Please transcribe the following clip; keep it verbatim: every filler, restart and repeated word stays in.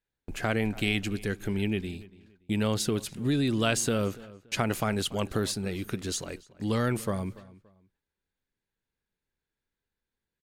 and try to engage with their community, you know? So it's really less of trying to find this one person that you could just like learn from.